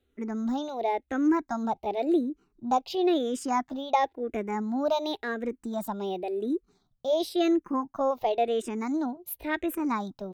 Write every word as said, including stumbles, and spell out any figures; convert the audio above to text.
ಸಾವಿರದ ಒಂಬೈನೂರ ತೊಂಬತ್ತೊಂಬತ್ತರಲ್ಲಿ ದಕ್ಷಿಣ ಏಷ್ಯಾ ಕ್ರೀಡಾಕೂಟದ ಮೂರನೇ ಆವೃತ್ತಿಯ ಸಮಯದಲ್ಲಿ ಏಷ್ಯನ್ ಖೋ ಖೋ ಫೆಡರೇಷನ್ ಅನ್ನು ಸ್ಥಾಪಿಸಲಾಯಿತು.